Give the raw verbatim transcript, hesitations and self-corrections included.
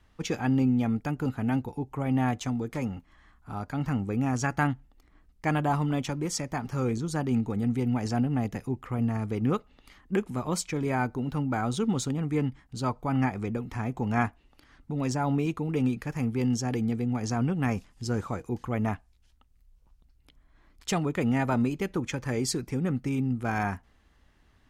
hỗ trợ an ninh nhằm tăng cường khả năng của Ukraine trong bối cảnh uh, căng thẳng với Nga gia tăng. Canada hôm nay cho biết sẽ tạm thời rút gia đình của nhân viên ngoại giao nước này tại Ukraine về nước. Đức và Australia cũng thông báo rút một số nhân viên do quan ngại về động thái của Nga. Bộ Ngoại giao Mỹ cũng đề nghị các thành viên gia đình nhân viên ngoại giao nước này rời khỏi Ukraine. Trong bối cảnh Nga và Mỹ tiếp tục cho thấy sự thiếu niềm tin và